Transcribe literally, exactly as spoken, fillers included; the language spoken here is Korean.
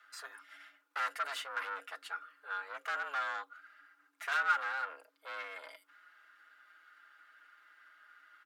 있어요. 아, 뜻없이 많이 느꼈죠. 아, 일단은 뭐 드라마는 이